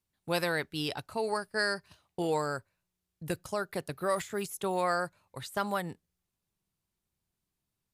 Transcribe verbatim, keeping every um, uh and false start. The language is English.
whether it be a coworker or the clerk at the grocery store or someone